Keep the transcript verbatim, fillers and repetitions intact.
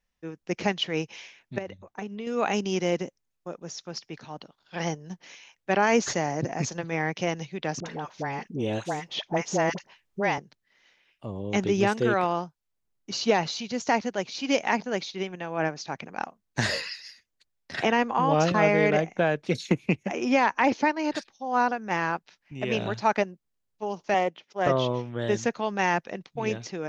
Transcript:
the country, but mm-hmm. I knew I needed what was supposed to be called Rennes. But I said, as an American who doesn't know Fran- yes. French, I said Rennes. Oh, and the young mistake. girl, yeah, she just acted like she did acted like she didn't even know what I was talking about. And I'm all Why tired. Are they like that? Yeah, I finally had to pull out a map. Yeah. I mean, we're talking full-fledged, fledged oh, physical map and point yeah. to